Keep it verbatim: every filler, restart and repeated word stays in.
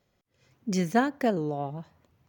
Jazakallah.